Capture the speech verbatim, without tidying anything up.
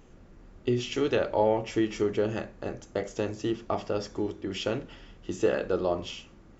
it's true that all three children had an extensive after school tuition he said at the launch